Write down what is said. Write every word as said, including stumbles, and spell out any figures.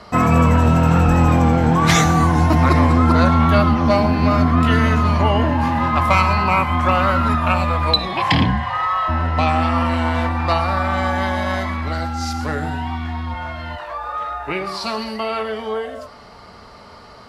Will somebody wait?